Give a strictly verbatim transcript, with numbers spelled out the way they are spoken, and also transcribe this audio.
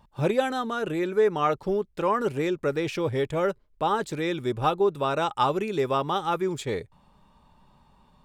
હરિયાણામાં રેલવે માળખું ત્રણ રેલ પ્રદેશો હેઠળ પાંચ રેલ વિભાગો દ્વારા આવરી લેવામાં આવ્યું છે.